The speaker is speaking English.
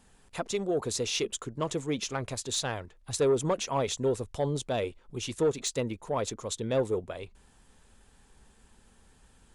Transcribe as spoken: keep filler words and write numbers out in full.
Captain Walker says ships could not have reached Lancaster Sound, as there was much ice north of Pond's Bay, which he thought extended quite across to Melville Bay.